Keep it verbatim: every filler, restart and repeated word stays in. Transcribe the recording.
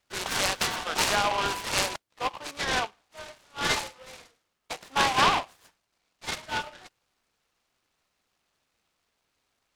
for showers and go clean your room. It's my house.